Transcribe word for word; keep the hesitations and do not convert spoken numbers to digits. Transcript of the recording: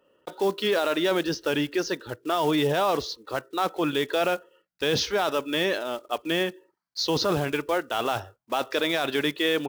को कि अररिया में जिस तरीके से घटना हुई है और उस घटना को लेकर तेजस्वी यादव ने अपने सोशल हैंडल पर डाला है। बात करेंगे आरजेडी के